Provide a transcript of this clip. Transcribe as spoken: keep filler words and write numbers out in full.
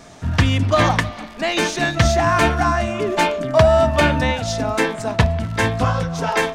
People, nation shall rise over nations. Culture.